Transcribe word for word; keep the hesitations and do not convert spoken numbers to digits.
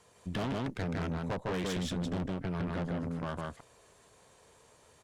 don't depend on corporations, don't depend on government for our